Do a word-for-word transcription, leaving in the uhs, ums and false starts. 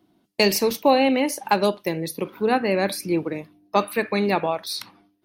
Els seus poemes adopten l'estructura de vers lliure, poc freqüent llavors.